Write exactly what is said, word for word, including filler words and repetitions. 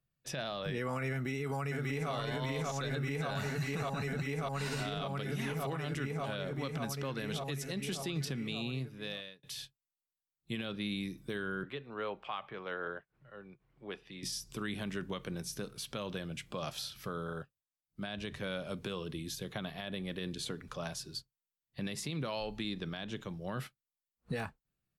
Tally. It won't even be. It won't even be. It won't even be. It won't even be. It won't even be. It won't even be. It won't even be. Uh, but yeah, four hundred uh, weapon and spell damage. It's interesting to me that, you know, the they're getting real popular or, with these three hundred weapon and st- spell damage buffs for Magicka abilities. They're kind of adding it into certain classes, and they seem to all be the Magicka morph. Yeah.